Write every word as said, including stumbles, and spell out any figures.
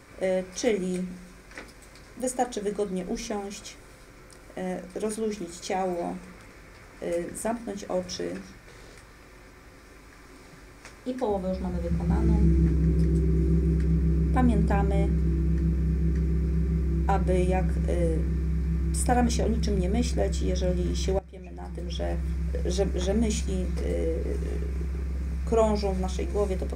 czyli wystarczy wygodnie usiąść, rozluźnić ciało, zamknąć oczy i połowę już mamy wykonaną. Pamiętamy, aby jak staramy się o niczym nie myśleć, jeżeli się łapiemy na tym, że, że, że myśli krążą w naszej głowie, to